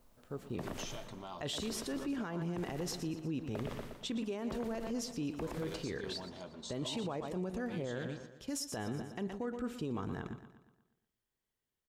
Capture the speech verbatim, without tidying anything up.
perfume. As she stood behind him at his feet weeping, she began to wet his feet with her tears. Then she wiped them with her hair, kissed them, and poured perfume on them.